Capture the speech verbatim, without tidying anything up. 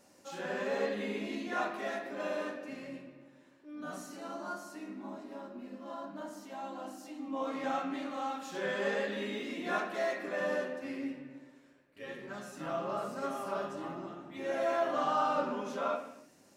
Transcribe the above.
Čeli jaké kvety, nasjala si moja mila, nasjala si moja mila, všeli jaké kvety, keď nasjala zasadila biela ruža.